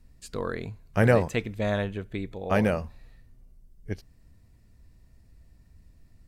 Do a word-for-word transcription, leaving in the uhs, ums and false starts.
story. I know. They take advantage of people. I know. It's